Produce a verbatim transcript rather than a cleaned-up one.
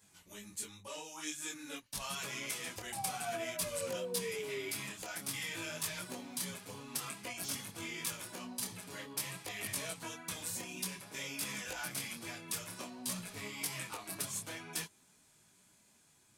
When Timbo is in the party, everybody put up their hands. I get a half a milk on my beach, you get a couple crack. And ever don't see the day that I ain't got the upper hand. I'm respected.